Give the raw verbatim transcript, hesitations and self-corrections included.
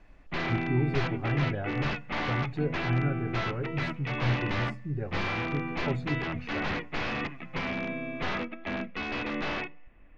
Mit Josef Rheinberger stammte einer der bedeutendsten Komponisten der Romantik aus Liechtenstein.